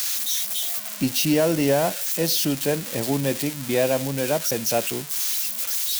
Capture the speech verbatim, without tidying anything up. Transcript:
Itxialdia ez zuten egunetik biharamunera pentsatu.